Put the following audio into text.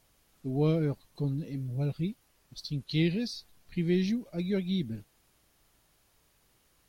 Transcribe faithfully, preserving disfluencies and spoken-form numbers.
E oa ur kont emwalc'hi, ur strinkerez, privezioù hag ur gibell.